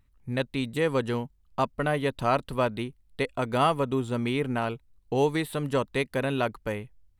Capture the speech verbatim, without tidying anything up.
ਨਤੀਜੇ ਵਜੋਂ ਆਪਣਾ ਯਥਾਰਥਵਾਦੀ ਤੇ ਅਗਾਂਹ-ਵਧੂ ਜ਼ਮੀਰ ਨਾਲ ਉਹ ਵੀ ਸਮਝੌਤੇ ਕਰਨ ਲੱਗ ਪਏ.